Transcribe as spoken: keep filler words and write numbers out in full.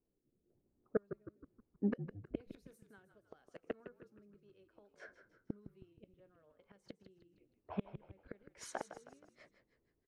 The Exorcist is not a cult classic. In order for something to be a cult movie in general, it has to be panned by critics, I believe.